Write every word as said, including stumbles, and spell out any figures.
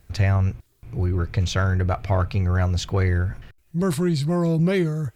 town. We were concerned about parking around the square. Murfreesboro Mayor